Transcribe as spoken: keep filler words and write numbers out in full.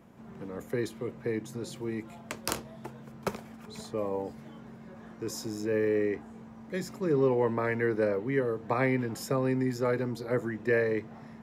in our Facebook page this week. So this is a basically a little reminder that we are buying and selling these items every day.